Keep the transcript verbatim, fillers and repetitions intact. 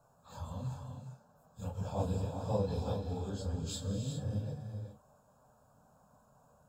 home. You know, put holiday, holiday light holders on your screen.